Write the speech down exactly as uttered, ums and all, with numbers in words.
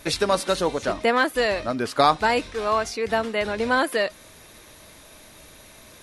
知ってますか、しょうこちゃん。知ってます。何ですか？バイクを集団で乗ります。